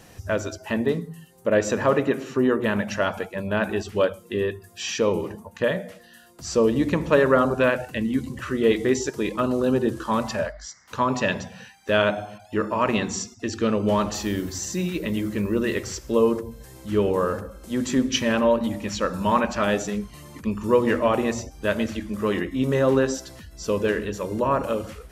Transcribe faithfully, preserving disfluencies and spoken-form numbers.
as it's pending, but I said how to get free organic traffic, and that is what it showed, okay? So you can play around with that, and you can create basically unlimited context, content that your audience is going to want to see, and you can really explode your YouTube channel. You can start monetizing, you can grow your audience. That means you can grow your email list. So there is a lot of